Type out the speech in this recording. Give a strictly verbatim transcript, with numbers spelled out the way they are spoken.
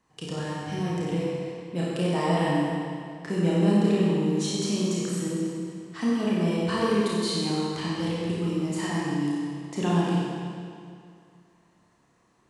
기도한 패널들을 몇 개 나열하면 그 면면들을 모은 신체인즉슨 한여름에 파리를 쫓으며 담배를 피고 있는 사람임이 드러나겠고